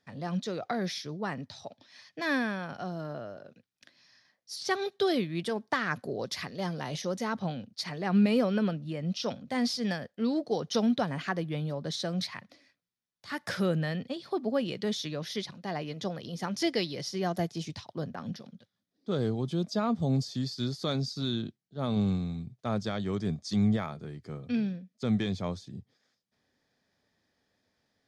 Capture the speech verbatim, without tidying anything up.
产量就有二十万桶。那呃。相对于这种大国产量来说，嘉鹏产量没有那么严重，但是呢，如果中断了它的原油的生产，它可能诶会不会也对石油市场带来严重的影响？这个也是要再继续讨论当中的。对，我觉得嘉鹏其实算是让大家有点惊讶的一个政变消息。嗯